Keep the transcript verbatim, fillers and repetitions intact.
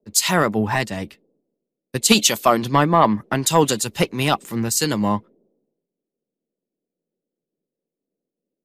a terrible headache. The teacher phoned my mum and told her to pick me up from the cinema.